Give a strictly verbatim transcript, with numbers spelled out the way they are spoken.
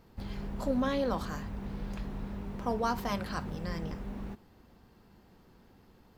คงไม่หรอกค่ะเพราะว่าแฟนคลับนีน่าเนี่ย